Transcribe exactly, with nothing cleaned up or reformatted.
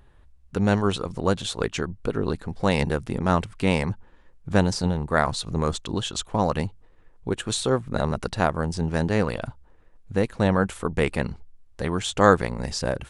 The members of the legislature bitterly complained of the amount of game, venison and grouse of the most delicious quality, which was served them at the taverns in Vandalia. They clamored for bacon. They were starving, they said,